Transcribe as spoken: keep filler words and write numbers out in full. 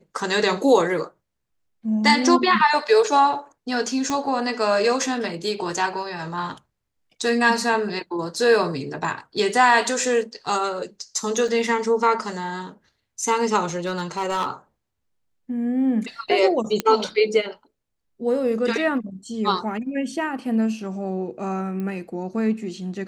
可能有点过热。但周边嗯，还有，比如说，你有听说过那个优胜美地国家公园吗？这应该算美国最有名的吧，也在就是呃，从旧金山出发，可能三个小时就能开到，嗯，但是我也比较我推荐。我有一个就这样的计嗯划，因为夏天的时候，呃，美国会举行这